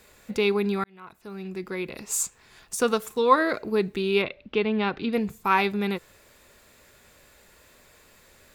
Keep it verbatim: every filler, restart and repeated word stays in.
a day when you are not feeling the greatest. So the floor would be getting up even five minutes